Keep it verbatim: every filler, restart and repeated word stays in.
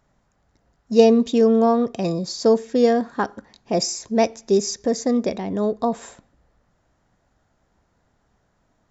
Yeng Pway Ngon and Sophia Hull has met this person that I know of.